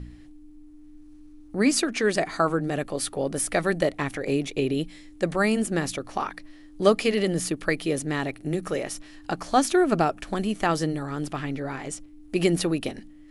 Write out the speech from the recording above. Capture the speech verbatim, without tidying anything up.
Researchers at Harvard Medical School discovered that after age eighty, the brain's master clock, located in the suprachiasmatic nucleus, a cluster of about twenty thousand neurons behind your eyes, begins to weaken.